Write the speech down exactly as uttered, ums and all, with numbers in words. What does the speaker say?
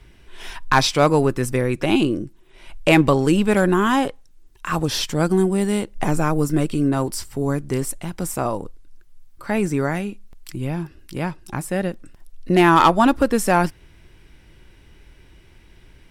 I struggle with this very thing. And believe it or not, I was struggling with it as I was making notes for this episode. Crazy, right? Yeah, yeah, I said it. Now, I want to put this out.